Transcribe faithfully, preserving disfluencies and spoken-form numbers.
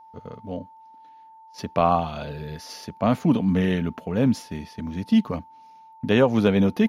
euh, bon, c'est pas, euh, c'est pas un foudre. Mais le problème, c'est, c'est Musetti, quoi. D'ailleurs, vous avez noté